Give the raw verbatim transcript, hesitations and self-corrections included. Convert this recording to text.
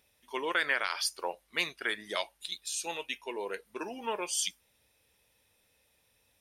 di colore nerastro, mentre gli occhi sono di colore bruno-rossiccio.